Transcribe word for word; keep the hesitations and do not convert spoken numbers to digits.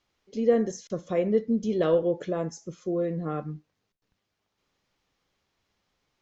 Mitgliedern des verfeindeten Di Lauro-Clans befohlen haben.